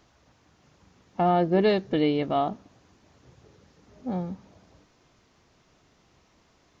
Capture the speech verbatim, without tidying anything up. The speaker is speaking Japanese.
ああ、グループで言えば、うん。